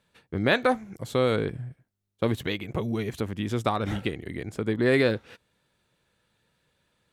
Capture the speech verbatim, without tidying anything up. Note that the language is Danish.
med mandag, og så, øh, så er vi tilbage igen et par uger efter, fordi så starter ligaen jo igen. Så det bliver ikke...